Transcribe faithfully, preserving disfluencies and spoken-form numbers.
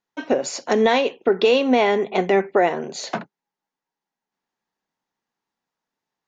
Campus, a night for gay men and their friends.